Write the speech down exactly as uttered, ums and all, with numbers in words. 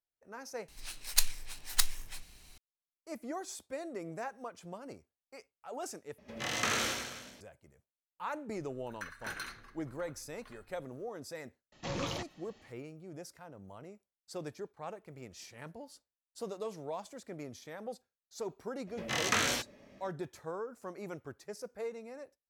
And I say, if you're spending that much money, it, listen, if executive, I'd be the one on the phone with Greg Sankey or Kevin Warren saying, you think we're paying you this kind of money so that your product can be in shambles? So that those rosters can be in shambles? So pretty good coaches are deterred from even participating in it?